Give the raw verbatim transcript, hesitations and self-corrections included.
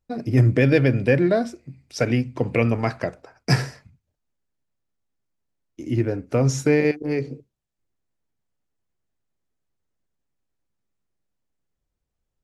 y en vez de venderlas, salí comprando más cartas. Y de entonces,